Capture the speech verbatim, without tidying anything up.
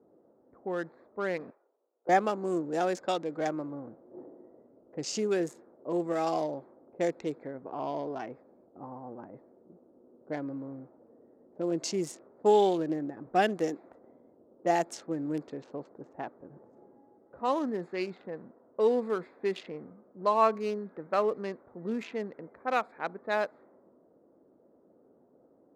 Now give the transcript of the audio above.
towards spring. Grandma Moon. We always called her Grandma Moon because she was overall caretaker of all life, all life. Grandma Moon. So when she's full and in abundant, that's when winter solstice happens. Colonization, overfishing, logging, development, pollution, and cut-off habitat